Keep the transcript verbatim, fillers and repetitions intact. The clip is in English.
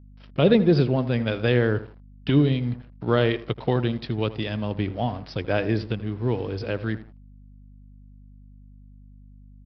But I think this is one thing that they're doing right according to what the M L B wants. Like, that is the new rule, is every